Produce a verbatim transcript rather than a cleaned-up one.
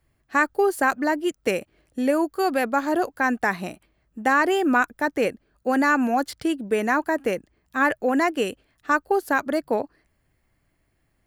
ᱦᱟᱹᱠᱩ ᱥᱟᱵ ᱞᱟᱹᱜᱤᱫ ᱛᱮ ᱞᱟᱹᱣᱠᱟᱹ ᱵᱮᱵᱷᱟᱨᱚᱜ ᱠᱟᱱ ᱛᱟᱦᱮᱸ, ᱫᱟᱨᱮ ᱢᱟᱜ ᱠᱟᱛᱮᱫ ᱚᱱᱟ ᱢᱚᱸᱡᱽ ᱴᱷᱤᱠ ᱵᱮᱱᱟᱣ ᱠᱟᱛᱮᱫ ᱟᱨ ᱚᱱᱟ ᱜᱮ ᱦᱟᱹᱠᱩ ᱥᱟᱵ ᱨᱮᱠᱚ